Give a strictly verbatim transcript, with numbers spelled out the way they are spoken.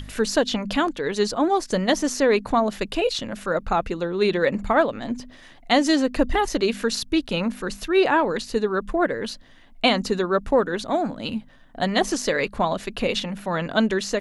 for such encounters is almost a necessary qualification for a popular leader in Parliament, as is a capacity for speaking for three hours to the reporters, and to the reporters only, a necessary qualification for an undersecretary